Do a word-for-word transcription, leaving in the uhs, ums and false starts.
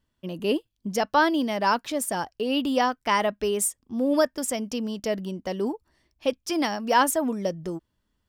ಣೆಗೆ ಜಪಾನಿನ ರಾಕ್ಷಸ ಏಡಿಯ ಕ್ಯಾರಪೇಸ್ ಮೂವತ್ತು ಸೆಂಟಿಮೀಟರ್ ಗಿಂತಲೂ ಹೆಚ್ಚಿನ ವ್ಯಾಸವುಳ್ಳದ್ದು.